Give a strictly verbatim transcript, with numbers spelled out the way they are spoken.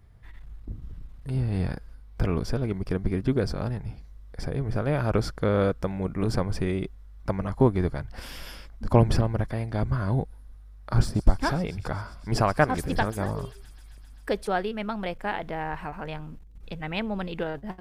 Iya iya. Terlalu saya lagi mikir-mikir juga soalnya nih. Saya misalnya harus ketemu dulu sama si temen aku gitu kan. Kalau misalnya mereka yang nggak mau, harus dipaksain kah? Misalkan harus gitu, misalnya nggak mau. Kecuali memang mereka ada hal-hal yang ya namanya momen Idul Adha